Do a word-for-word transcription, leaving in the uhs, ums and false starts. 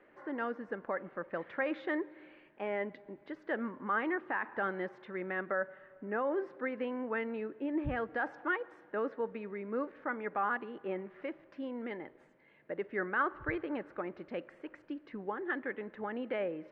The nose is important for filtration, and just a minor fact on this to remember, nose breathing, when you inhale dust mites, those will be removed from your body in fifteen minutes. But if you're mouth breathing, it's going to take sixty to one hundred twenty days